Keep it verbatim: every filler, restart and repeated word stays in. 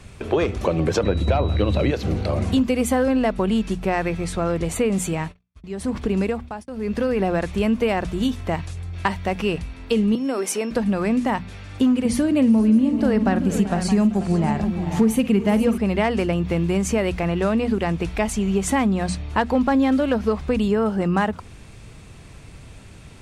Después, cuando empecé a practicarla, yo no sabía si me gustaba. Interesado en la política desde su adolescencia, dio sus primeros pasos dentro de la vertiente artiguista, hasta que, en mil novecientos noventa, ingresó en el Movimiento de Participación Popular. Fue secretario general de la Intendencia de Canelones durante casi diez años, acompañando los dos periodos de Marco